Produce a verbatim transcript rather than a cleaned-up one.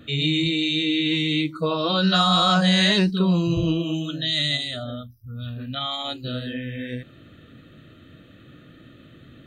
खोला है तूने अपना दर।